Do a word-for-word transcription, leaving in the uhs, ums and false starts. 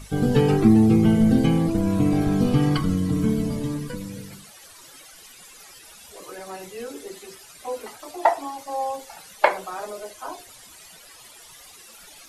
we're going to want to do is just poke a couple small holes in the bottom of the cup.